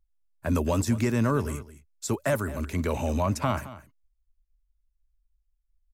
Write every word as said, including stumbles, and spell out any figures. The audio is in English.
and the ones who get in early so everyone can go home on time.